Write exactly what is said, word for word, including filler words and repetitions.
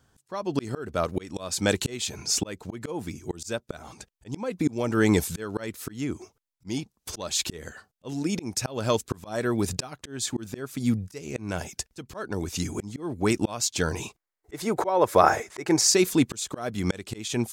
You've probably heard about weight loss medications like Wegovy or Zepbound, and you might be wondering if they're right for you. Meet PlushCare, a leading telehealth provider with doctors who are there for you day and night to partner with you in your weight loss journey. If you qualify, they can safely prescribe you medication